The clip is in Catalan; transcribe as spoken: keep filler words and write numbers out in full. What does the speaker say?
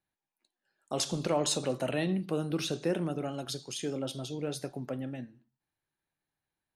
Els controls sobre el terreny poden dur-se a terme durant l'execució de les mesures d'acompanyament.